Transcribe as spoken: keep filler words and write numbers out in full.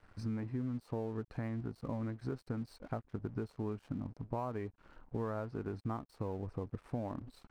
And the human soul retains its own existence after the dissolution of the body, whereas it is not so with other forms.